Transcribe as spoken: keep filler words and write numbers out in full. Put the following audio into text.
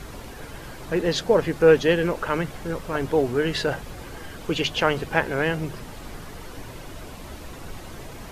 There's quite a few birds here, they're not coming, they're not playing ball really, so we just change the pattern around.